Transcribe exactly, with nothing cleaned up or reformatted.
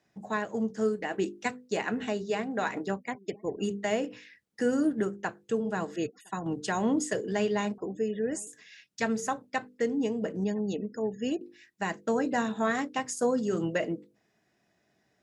khoa ung thư đã bị cắt giảm hay gián đoạn do các dịch vụ y tế cứ được tập trung vào việc phòng chống sự lây lan của virus, chăm sóc cấp tính những bệnh nhân nhiễm Covid và tối đa hóa các số giường bệnh